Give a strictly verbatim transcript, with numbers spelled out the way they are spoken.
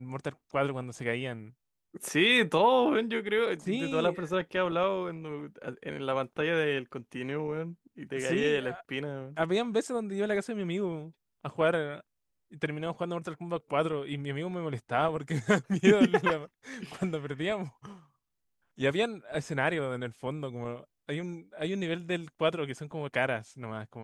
Mortal cuatro cuando se caían. Sí, todo, weón, yo creo, de todas las Sí, personas que he hablado en, en la pantalla del continuo, weón, y te caía sí, de la a- espina, weón. habían veces donde iba a la casa de mi amigo a jugar y terminamos jugando Mortal Kombat cuatro y mi amigo me molestaba porque me daba miedo la- cuando perdíamos. Y habían escenarios en el fondo, como hay un, hay un nivel del cuatro que son como caras nomás, como